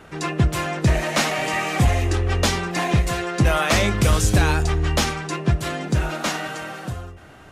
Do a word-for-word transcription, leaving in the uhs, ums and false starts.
No, I ain't gonna stop.